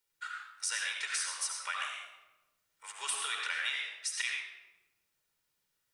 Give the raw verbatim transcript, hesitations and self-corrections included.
залитых солнцем полей. В густой траве стрель.